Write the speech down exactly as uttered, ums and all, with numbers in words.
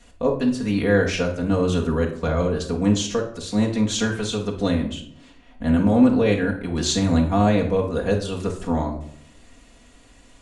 Up into the air shot the nose of the red cloud as the wind struck the slanting surface of the plains, and a moment later it was sailing high above the heads of the throng.